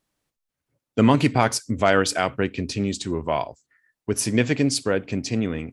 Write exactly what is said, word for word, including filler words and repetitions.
The monkeypox virus outbreak continues to evolve, with significant spread continuing